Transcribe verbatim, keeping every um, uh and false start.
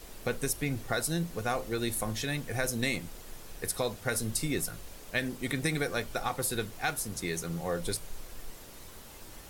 But this being present without really functioning, it has a name. It's called presenteeism. And you can think of it like the opposite of absenteeism, or just